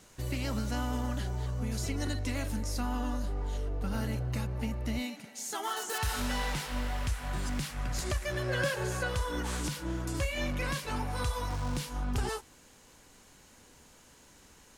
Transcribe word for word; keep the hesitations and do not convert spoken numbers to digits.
Feel alone, we were singing a different song, but it got me thinking someone's out there, stuck in another zone. We ain't got no home.